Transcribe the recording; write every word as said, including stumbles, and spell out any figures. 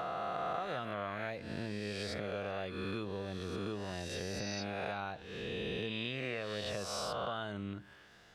I'll be on the wrong, right? You're just gonna go to like Google and just Google answers, and then you've got the media, which has spun